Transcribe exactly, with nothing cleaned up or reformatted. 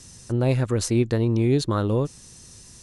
And they have received any news, my lord?